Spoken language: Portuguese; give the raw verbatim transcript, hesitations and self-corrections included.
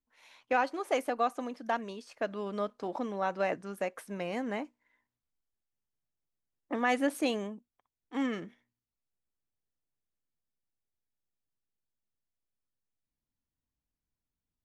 Eu acho, não sei se eu gosto muito da mística do Noturno lá do, dos X-Men, né? Mas assim, hum,